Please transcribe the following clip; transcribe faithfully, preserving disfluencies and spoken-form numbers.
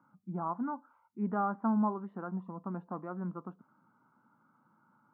javno i da samo malo više razmišljam o tome što objavljam, zato što